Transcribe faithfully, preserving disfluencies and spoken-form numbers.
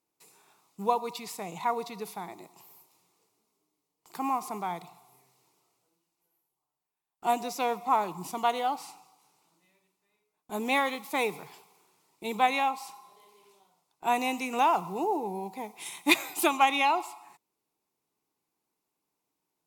what would you say? How would you define it? Come on, somebody. Undeserved pardon. Somebody else? Unmerited favor. Anybody else? Unending love. Ooh, okay. Somebody else?